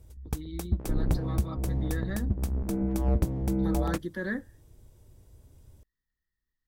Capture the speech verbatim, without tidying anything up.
ये गलत जवाब आपने दिया है तलवार की तरह।